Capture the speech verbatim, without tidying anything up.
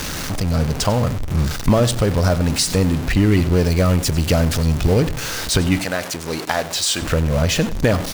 something over time. Mm. Most people have an extended period where they're going to be gainfully employed, so you can actively add to superannuation. Now,